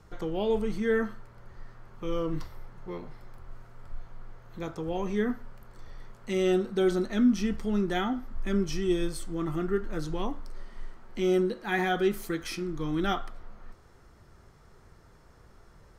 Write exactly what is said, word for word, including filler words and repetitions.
The wall over here. Um, well, I got the wall here, and there's an M G pulling down. M G is one hundred as well, and I have a friction going up.